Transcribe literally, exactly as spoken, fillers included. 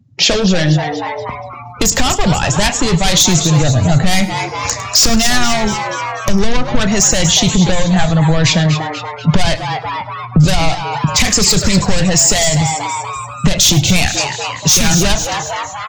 children is compromised. That's the advice she's been given, okay? So now the lower court has said she can go and have an abortion, but the Texas Supreme Court has said that she can't. She's left